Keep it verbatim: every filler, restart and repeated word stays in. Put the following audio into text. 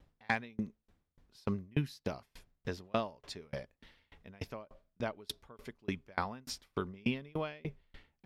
adding some new stuff as well to it. And I thought that was perfectly balanced for me anyway.